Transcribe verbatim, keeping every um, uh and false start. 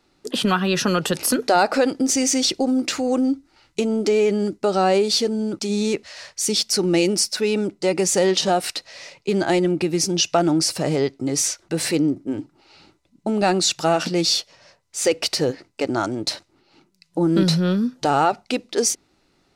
Ich mache hier schon Notizen. Da könnten Sie sich umtun in den Bereichen, die sich zum Mainstream der Gesellschaft in einem gewissen Spannungsverhältnis befinden. Umgangssprachlich Sekte genannt. Und mhm. da gibt es